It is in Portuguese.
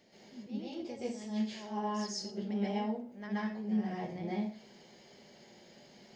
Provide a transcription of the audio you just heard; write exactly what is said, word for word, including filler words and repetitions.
Bem interessante falar sobre o mel na culinária, né?